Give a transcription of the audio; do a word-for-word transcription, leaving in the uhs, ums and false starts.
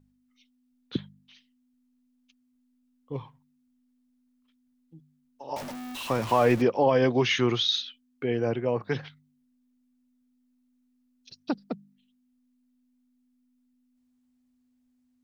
Oh. Ah, hay- haydi A'ya koşuyoruz. Beyler kalkın.